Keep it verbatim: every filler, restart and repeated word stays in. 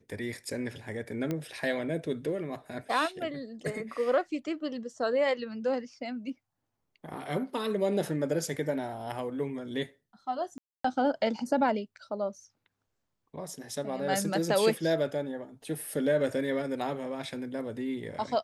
التاريخ تسألني في الحاجات، انما في الحيوانات والدول ما يا عم، اعرفش. الجغرافيا تيب اللي بالسعودية اللي من دول الشام دي. هم علموا لنا في المدرسة كده، انا هقول لهم ليه. خلاص، خلاص الحساب عليك خلاص. خلاص الحساب عليا، ما, بس انت ما لازم تشوف تسوفش. لعبة تانية بقى، تشوف لعبة تانية بقى نلعبها بقى، عشان اللعبة دي أخ...